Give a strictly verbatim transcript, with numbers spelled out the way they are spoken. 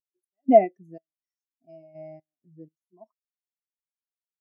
בצדק, זה לסמוך